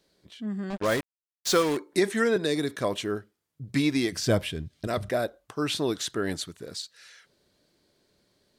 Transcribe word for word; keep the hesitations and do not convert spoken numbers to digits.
mm-hmm. right? So if you're in a negative culture, be the exception. And I've got personal experience with this.